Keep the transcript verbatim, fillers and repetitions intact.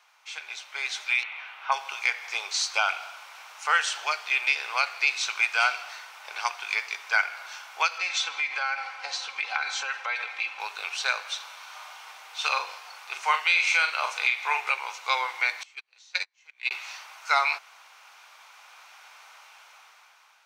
Is basically how to get things done. First, what you need, what needs to be done, and how to get it done. What needs to be done has to be answered by the people themselves. So, the formation of a program of government should essentially come